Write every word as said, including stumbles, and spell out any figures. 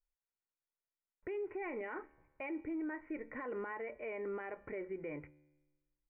Piny Kenya en piny ma sirkal mare en mar president.